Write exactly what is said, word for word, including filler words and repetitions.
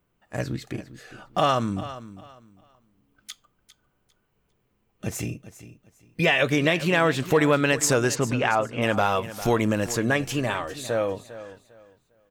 as we speak. As we speak. Um, um, um, let's see. Let's see. Let's see. Yeah. Okay. nineteen hours and forty-one minutes. So this will be out in about forty minutes. So nineteen hours. So.